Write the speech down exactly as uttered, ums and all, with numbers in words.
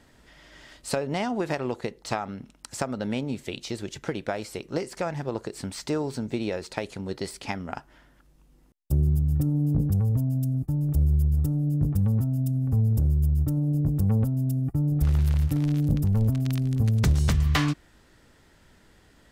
So now we've had a look at um, some of the menu features, which are pretty basic. Let's go and have a look at some stills and videos taken with this camera.